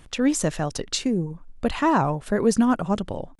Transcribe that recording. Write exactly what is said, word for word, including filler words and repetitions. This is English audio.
Teresa felt it too, but how, for it was not audible.